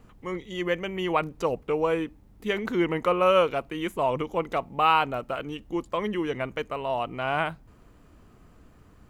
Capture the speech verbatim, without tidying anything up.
มึงอีเวนต์มันมีวันจบด้วยเที่ยงคืนมันก็เลิกอะตีสองทุกคนกลับบ้านอะแต่อันนี้กูต้องอยู่อย่างนั้นไปตลอดนะ